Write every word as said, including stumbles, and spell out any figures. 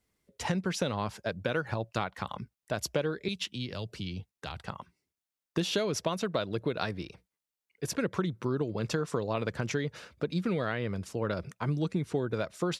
ten percent off at better help dot com. That's better help dot com. This show is sponsored by Liquid I V. It's been a pretty brutal winter for a lot of the country, but even where I am in Florida, I'm looking forward to that first